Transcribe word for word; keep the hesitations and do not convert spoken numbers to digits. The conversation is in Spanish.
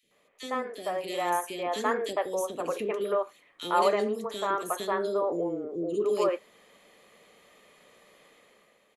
Tanta desgracia, tanta cosa. Por ejemplo, ahora mismo estaban pasando un, un grupo de